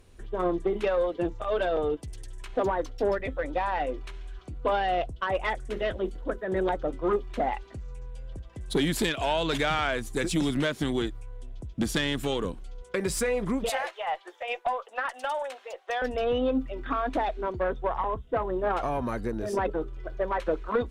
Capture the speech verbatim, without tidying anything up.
some videos and photos to like four different guys, but I accidentally put them in like a group chat. So you sent all the guys that you was messing with the same photo? In the same group yes, chat? Yes, the same, oh, not knowing that their names and contact numbers were all showing up. Oh my goodness. In like a, in like a group